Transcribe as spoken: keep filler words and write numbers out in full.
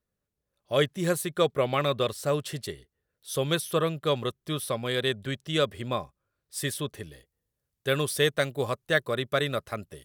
ଐତିହାସିକ ପ୍ରମାଣ ଦର୍ଶାଉଛି ଯେ ସୋମେଶ୍ୱରଙ୍କ ମୃତ୍ୟୁ ସମୟରେ ଦ୍ୱିତୀୟ ଭୀମ ଶିଶୁ ଥିଲେ, ତେଣୁ ସେ ତାଙ୍କୁ ହତ୍ୟା କରିପାରିନଥାନ୍ତେ ।